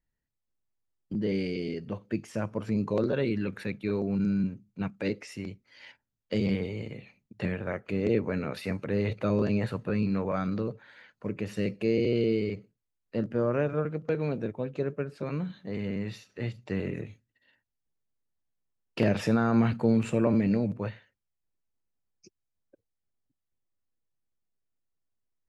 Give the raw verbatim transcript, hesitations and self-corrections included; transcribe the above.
de dos pizzas por cinco dólares y le obsequió un, una Pepsi. Eh, de verdad que, bueno, siempre he estado en eso, pues innovando, porque sé que el peor error que puede cometer cualquier persona es este, quedarse nada más con un solo menú, pues.